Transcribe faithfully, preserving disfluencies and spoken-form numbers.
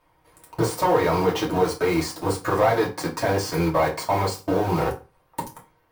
The story on which it was based was provided to Tennyson by Thomas Woolner.